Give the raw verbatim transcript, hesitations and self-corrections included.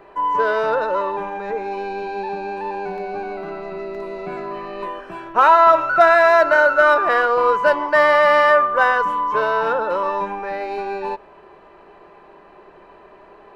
of me. I'll burn in the hills and nearest to me.